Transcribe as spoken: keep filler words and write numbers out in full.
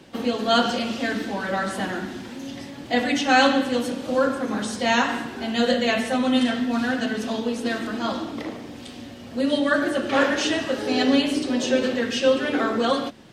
Feel loved and cared for at our center. Every child will feel support from our staff and know that they have someone in their corner that is always there for help. We will work as a partnership with families to ensure that their children are well